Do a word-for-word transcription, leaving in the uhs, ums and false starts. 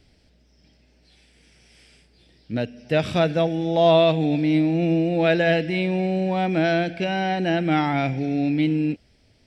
ما اتخذ الله من ولد وما كان معه من